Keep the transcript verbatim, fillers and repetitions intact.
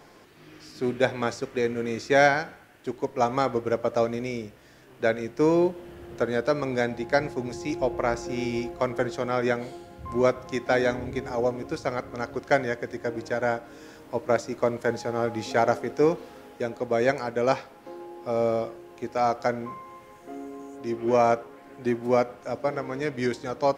sudah masuk di Indonesia cukup lama beberapa tahun ini, dan itu ternyata menggantikan fungsi operasi konvensional yang buat kita yang mungkin awam itu sangat menakutkan ya ketika bicara operasi konvensional di syaraf itu. Yang kebayang adalah uh, kita akan dibuat dibuat apa namanya biusnya total